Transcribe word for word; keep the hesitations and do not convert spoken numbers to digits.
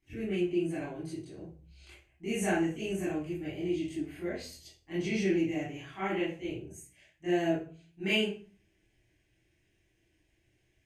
Three main things that I want to do. These are the things that I'll give my energy to first, and usually they're the harder things. The main